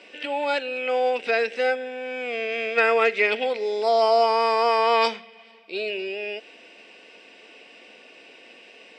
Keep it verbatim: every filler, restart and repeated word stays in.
تولوا فثم وجه الله إن